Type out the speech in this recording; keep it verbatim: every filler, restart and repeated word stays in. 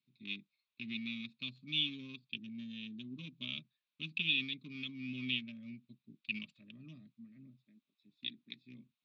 que, que viene de Estados Unidos, que viene de, de Europa, pues que vienen con una moneda un poco que no está devaluada como la nuestra. Entonces, si el precio